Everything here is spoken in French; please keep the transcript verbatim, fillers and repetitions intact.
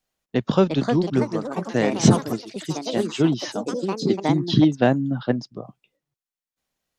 L'épreuve de double voit quant à elle s'imposer Christiane Jolissaint et Dinky Van Rensburg.